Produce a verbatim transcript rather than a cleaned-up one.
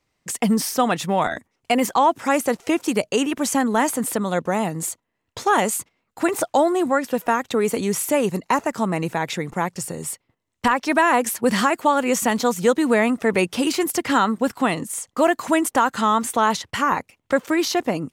and so much more. And is all priced at fifty to eighty percent less than similar brands. Plus, Quince only works with factories that use safe and ethical manufacturing practices. Pack your bags with high-quality essentials you'll be wearing for vacations to come with Quince. Go to quince.com slash pack for free shipping